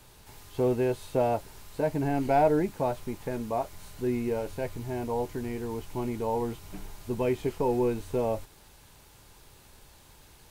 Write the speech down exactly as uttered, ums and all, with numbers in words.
So this uh, second-hand battery cost me ten bucks. The uh, second-hand alternator was twenty dollars. The bicycle was uh,